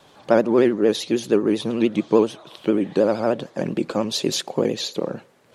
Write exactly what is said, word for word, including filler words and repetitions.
Padway rescues the recently deposed Three-Dahad and becomes his quaestor.